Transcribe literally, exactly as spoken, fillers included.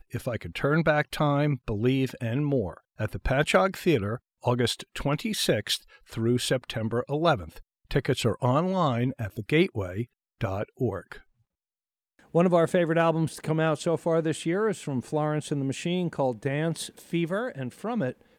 If I Could Turn Back Time, Believe, and More at the Patchogue Theater, August twenty-sixth through September eleventh. Tickets are online at the gateway dot org. One of our favorite albums to come out so far this year is from Florence and the Machine called Dance Fever, and from it,